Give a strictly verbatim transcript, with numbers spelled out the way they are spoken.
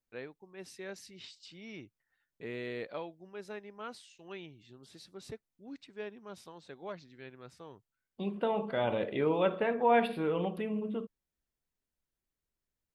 Aí eu comecei a assistir é, algumas animações. Eu não sei se você curte ver animação. Você gosta de ver animação? Então, cara, eu até gosto, eu não tenho muito